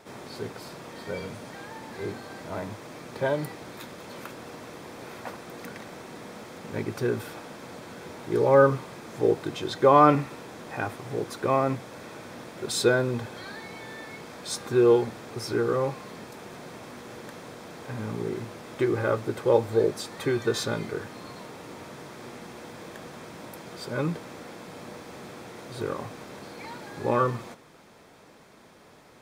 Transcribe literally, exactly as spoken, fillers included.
six, seven, eight, nine, ten. Negative. The alarm voltage is gone. Half a volt's gone. The send, still zero. And we do have the twelve volts to the sender. Send, zero. Alarm,